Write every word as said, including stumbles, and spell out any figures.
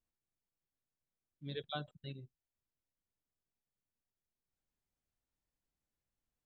मेरे पास नहीं है।